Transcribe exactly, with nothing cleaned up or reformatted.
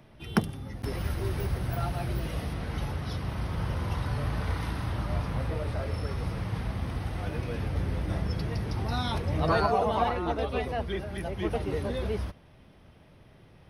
Please, please, please.